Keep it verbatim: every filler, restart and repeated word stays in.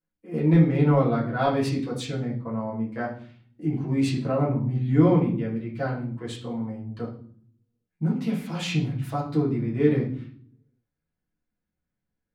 e nemmeno alla grave situazione economica in cui si trovano milioni di americani in questo momento. Non ti affascina il fatto di vedere